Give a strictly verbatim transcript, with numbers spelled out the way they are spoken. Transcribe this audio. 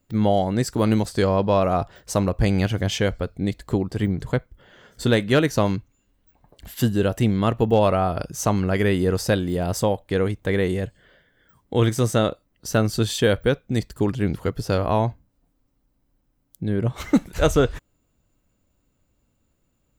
manisk och bara, nu måste jag bara samla pengar så jag kan köpa ett nytt coolt rymdskepp. Så lägger jag liksom fyra timmar på bara samla grejer och sälja saker och hitta grejer. Och liksom sen, sen så köper jag ett nytt coolt rymdskepp och säger, ja, nu då? Alltså